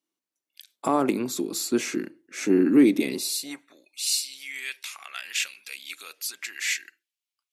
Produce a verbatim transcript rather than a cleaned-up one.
阿灵索斯市是瑞典西部西约塔兰省的一个自治市。